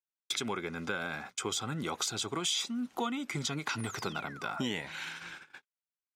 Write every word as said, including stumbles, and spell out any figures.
실지 모르겠는데 조선은 역사적으로 신권이 굉장히 강력했던 나라입니다. 예.